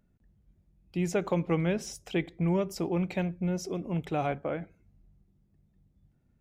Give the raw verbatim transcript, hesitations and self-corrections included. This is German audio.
Dieser Kompromiss trägt nur zu Unkenntnis und Unklarheit bei.